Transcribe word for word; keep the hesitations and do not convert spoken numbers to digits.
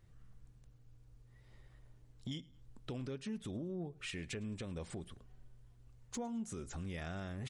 一，懂得知足是真正的富足。庄子曾言：